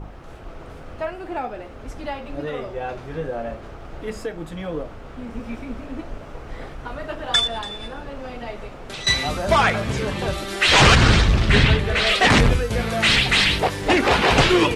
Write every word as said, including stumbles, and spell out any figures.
Turn क्यों खराब है इसकी राइटिंग? अरे यार गिरे जा रहा है, इससे कुछ नहीं होगा। हमें तो खराब करानी है ना हमें राइटिंग। फाइट